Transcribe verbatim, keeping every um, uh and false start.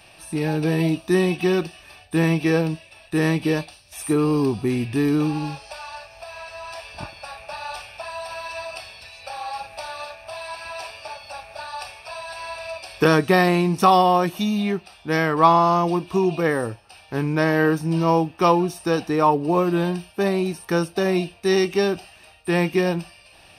Yeah, they think it, think it, think it, Scooby-Doo. The gangs are here, they're on with Pooh Bear. And there's no ghost that they all wouldn't face, 'cause they dig it, dig it,